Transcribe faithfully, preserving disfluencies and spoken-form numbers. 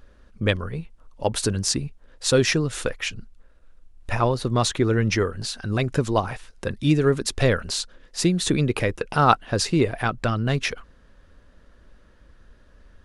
memory, obstinacy, social affection, powers of muscular endurance, and length of life than either of its parents seems to indicate that art has here outdone nature.